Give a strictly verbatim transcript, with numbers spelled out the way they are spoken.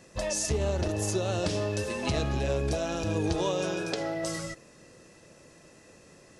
Сердце не для кого.